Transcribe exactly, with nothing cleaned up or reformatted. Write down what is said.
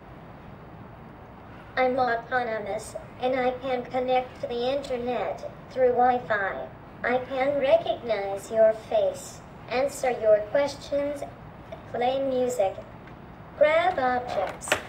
I'm autonomous, and I can connect to the internet through Wi-Fi. I can recognize your face, answer your questions, play music, grab objects.